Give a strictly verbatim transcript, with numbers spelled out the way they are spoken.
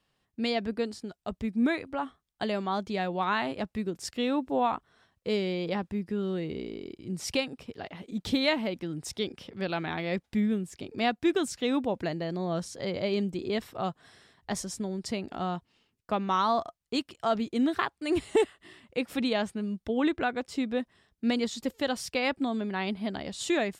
Men jeg begyndte sådan at bygge møbler og lave meget D I Y. Jeg har bygget et skrivebord. Øh, jeg har bygget øh, en skænk. Eller IKEA har givet en skænk, vel at mærke. Jeg har ikke bygget en skænk. Men jeg har bygget et skrivebord blandt andet også øh, af M D F og altså sådan nogle ting. Og går meget ikke op i indretning. Ikke fordi jeg er sådan en boligblogger-type. Men jeg synes, det er fedt at skabe noget med mine egne hænder. Jeg syr i